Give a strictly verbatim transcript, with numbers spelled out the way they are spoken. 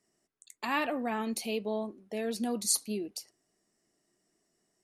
At a round table there's no dispute.